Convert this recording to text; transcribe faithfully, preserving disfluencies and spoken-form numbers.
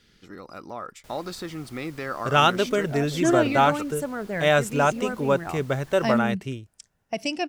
रांद पर दिल जी बर्दाश्त ऐ अज़लाती क़ुव्वत खे बेहतर बणाए थी। I think